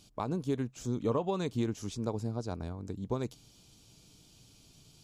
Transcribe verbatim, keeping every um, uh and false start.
많은 기회를 주, 여러 번의 기회를 주신다고 생각하지 않아요. 근데 이번에 기...